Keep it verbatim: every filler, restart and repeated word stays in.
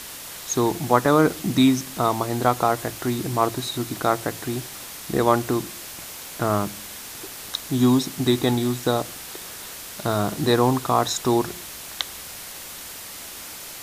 So whatever these uh, Mahindra car factory, Maruti Suzuki car factory, they want to uh, use, they can use the uh, their own car store